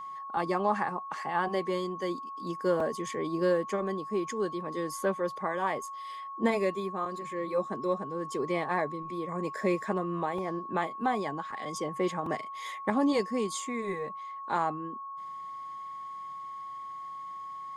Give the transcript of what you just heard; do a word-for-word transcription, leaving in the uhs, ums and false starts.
啊，阳光海海岸那边的一个就是一个专门你可以住的地方，就是 Surfers Paradise， 那个地方就是有很多很多的酒店 Airbnb， 然后你可以看到满眼满蔓延的海岸线，非常美。然后你也可以去啊。嗯